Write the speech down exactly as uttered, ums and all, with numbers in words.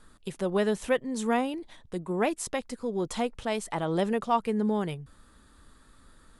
If the weather threatens rain, the great spectacle will take place at eleven o'clock in the morning.